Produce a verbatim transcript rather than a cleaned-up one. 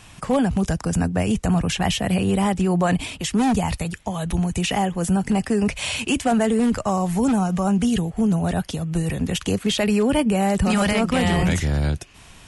Holnap mutatkoznak be itt a Marosvásárhelyi Rádióban, és mindjárt egy albumot is elhoznak nekünk. Itt van velünk a vonalban Bíró Hunor, aki a Bőröndöst képviseli. Jó reggelt! Jó reggelt! Jó reggelt!